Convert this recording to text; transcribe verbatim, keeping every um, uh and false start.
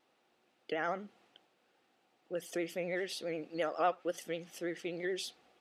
down with three fingers, I mean, you know, up with three, three fingers.